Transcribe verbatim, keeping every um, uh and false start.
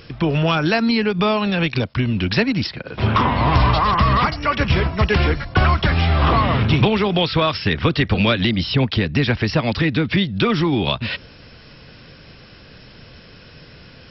Pour moi, L'Ami et le borgne avec la plume de Xavier Discoeuf. Bonjour, bonsoir, c'est Votez pour moi, l'émission qui a déjà fait sa rentrée depuis deux jours.